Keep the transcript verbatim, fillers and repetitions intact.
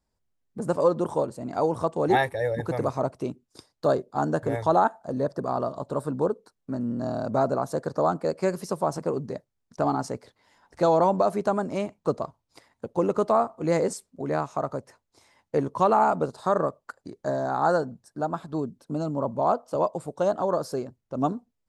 بس ده في اول الدور خالص، يعني اول خطوه ليك معاك ايوه ايوه ممكن تبقى فاهمك. حركتين. طيب عندك تمام. القلعه اللي هي بتبقى على اطراف البورد من آه، بعد العساكر طبعا، كده كده في صف عساكر قدام، ثمان عساكر كده، وراهم بقى في ثمان ايه قطع، كل قطعه ليها اسم وليها حركتها. القلعه بتتحرك آه، عدد لا محدود من المربعات سواء افقيا او راسيا، تمام.